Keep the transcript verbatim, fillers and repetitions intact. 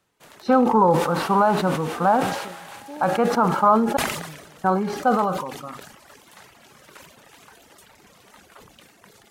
Si un club assoleix el doblet, aquest s'enfronta al finalista de la Copa.